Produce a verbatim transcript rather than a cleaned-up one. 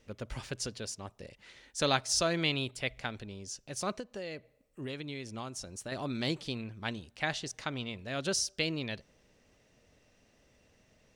but the profits are just not there. So like so many tech companies, it's not that their revenue is nonsense. They are making money. Cash is coming in. They are just spending it